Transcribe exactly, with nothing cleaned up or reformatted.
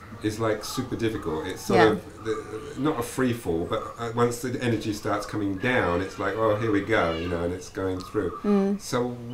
is like super difficult. It's sort yeah. of the, not a free fall, but once the energy starts coming down, it's like, oh, here we go, you know, and it's going through. Mm. So